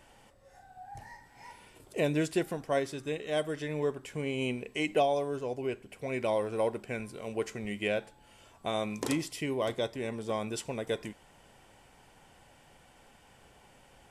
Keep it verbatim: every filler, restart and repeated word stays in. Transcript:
And there's different prices. They average anywhere between eight dollars all the way up to twenty dollars. It all depends on which one you get. Um, these two I got through Amazon. This one I got through